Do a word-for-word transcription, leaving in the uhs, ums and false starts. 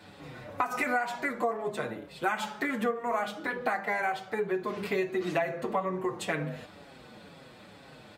আজকে রাষ্ট্রের কর্মচারী, রাষ্ট্রের জন্য রাষ্ট্রের টাকায় রাষ্ট্রের বেতন খেয়ে তিনি দায়িত্ব পালন করছেন।